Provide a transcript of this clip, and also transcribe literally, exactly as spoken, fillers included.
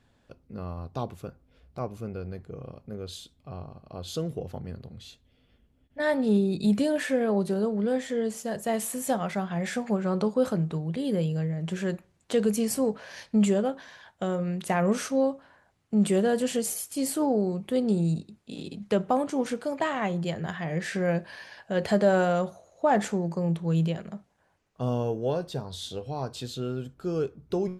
呃大部分大部分的那个那个是啊啊生活方面的东西。那你一定是，我觉得无论是像在思想上还是生活上，都会很独立的一个人。就是这个寄宿，你觉得，嗯，假如说你觉得就是寄宿对你的帮助是更大一点呢，还是呃它的坏处更多一点呢？呃，我讲实话，其实各都